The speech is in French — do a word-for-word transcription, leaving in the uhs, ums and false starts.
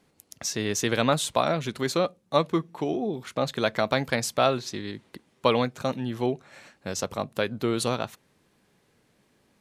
C'est, c'est vraiment super. J'ai trouvé ça un peu court. Je pense que la campagne principale, c'est pas loin de trente niveaux. Euh, ça prend peut-être deux heures à faire.